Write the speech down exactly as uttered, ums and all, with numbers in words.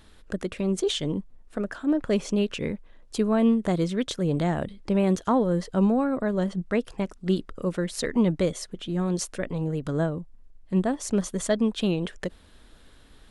But the transition from a commonplace nature to one that is richly endowed demands always a more or less breakneck leap over a certain abyss which yawns threateningly below, and thus must the sudden change with the